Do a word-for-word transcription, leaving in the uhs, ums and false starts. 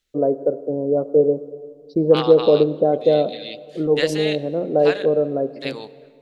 Like करते हैं या फिर सीज़न हाँ, के हाँ। अकॉर्डिंग क्या-क्या बेसिकली लोगों जैसे ने है ना हर लाइक और अनलाइक्स हैं। देखो